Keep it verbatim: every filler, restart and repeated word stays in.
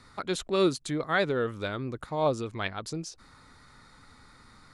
not disclosed to either of them the cause of my absence.